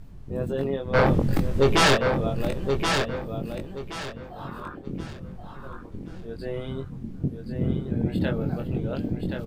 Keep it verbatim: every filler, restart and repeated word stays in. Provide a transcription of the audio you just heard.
यहाँ चाहिँ नि अब घरलाई घरलाई यो चाहिँ यो चाहिँ मिष्टा घर बस्ने घर मिष्टा